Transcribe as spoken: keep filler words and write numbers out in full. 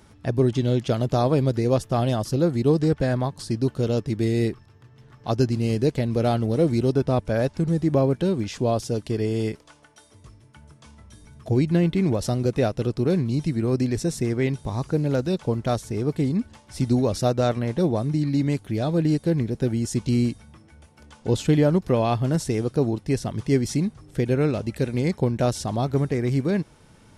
ඇබොරිජිනල් ජනතාව එම දේවස්ථානය අසල විරෝධය පෑමක් සිදු කර තිබේ. අද දිනේද කැන්බරා නුවර විරෝධතා පැවැත්වනු ඇති බවට විශ්වාස කෙරේ. කොවිඩ් නයින්ටීන් වසංගතය අතරතුර නීති විරෝධී ලෙස සේවයෙන් පහ කරන ලද කොන්ටාස් සේවකයින් සිදු අසාධාරණයට වන්දි ඉල්ලීමේ ක්‍රියාවලියක නිරත වී සිටී. ඔස්ට්‍රේලියානු ප්‍රවාහන සේවක වෘත්තීය සමිතිය විසින් ෆෙඩරල් අධිකරණයේ කොන්ටාස් සමාගමට එරෙහිව